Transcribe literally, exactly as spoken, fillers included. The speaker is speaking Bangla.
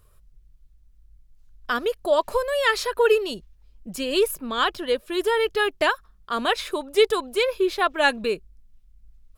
আমি কখনোই আশা করিনি যে এই স্মার্ট রেফ্রিজারেটরটা আমার সবজি টবজির হিসাব রাখবে!